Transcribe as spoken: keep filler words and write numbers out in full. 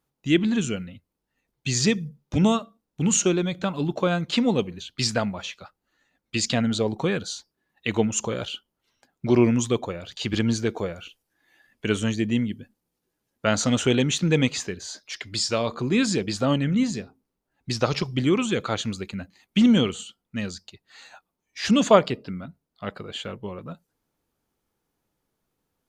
diyebiliriz örneğin. Bize buna bunu söylemekten alıkoyan kim olabilir bizden başka? Biz kendimizi alıkoyarız. Egomuz koyar. Gururumuz da koyar. Kibrimiz de koyar. Biraz önce dediğim gibi. Ben sana söylemiştim demek isteriz. Çünkü biz daha akıllıyız ya, biz daha önemliyiz ya. Biz daha çok biliyoruz ya karşımızdakinden. Bilmiyoruz ne yazık ki. Şunu fark ettim ben arkadaşlar bu arada.